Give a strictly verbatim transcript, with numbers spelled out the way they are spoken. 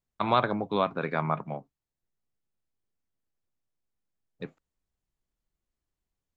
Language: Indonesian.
Kamar, kamu keluar dari kamarmu.